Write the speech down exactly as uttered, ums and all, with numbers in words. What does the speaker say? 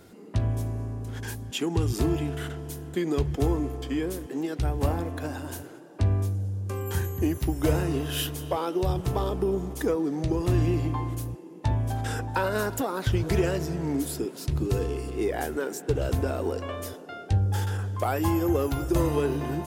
Че мазуришь ты на понт, я не товарка, и пугаешь падла бабу Колымой. От вашей грязи мусорской я настрадалась, поела вдоволь